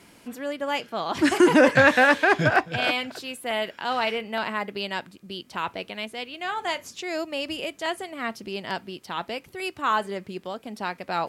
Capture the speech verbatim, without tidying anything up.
It's really delightful. And she said, oh, I didn't know it had to be an upbeat topic. And I said, you know, that's true. Maybe it doesn't have to be an upbeat topic. Three positive people can talk about